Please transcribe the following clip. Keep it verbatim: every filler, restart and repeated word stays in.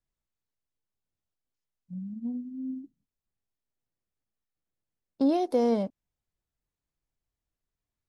うん。家で、